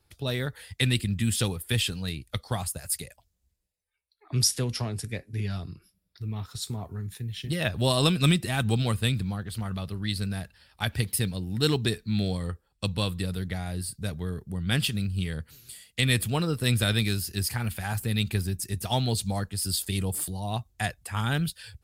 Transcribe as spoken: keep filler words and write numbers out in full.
player, and they can do so efficiently across that scale. I'm still trying to get the um the Marcus Smart rim finishing. Yeah, well, let me let me add one more thing to Marcus Smart about the reason that I picked him a little bit more above the other guys that we're we're mentioning here. And it's one of the things I think is is kind of fascinating because it's it's almost Marcus's fatal flaw at times,